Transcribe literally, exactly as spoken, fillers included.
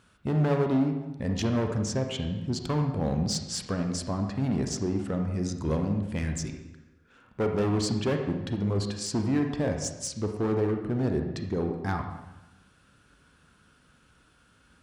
In melody and general conception, his tone poems sprang spontaneously from his glowing fancy, but they were subjected to the most severe tests before they were permitted to go out.